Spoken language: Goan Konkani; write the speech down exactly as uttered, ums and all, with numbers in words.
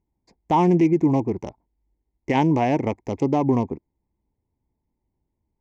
ताण लेगीत उणो करता. त्यान भायर रगताचो दाब उणो करता.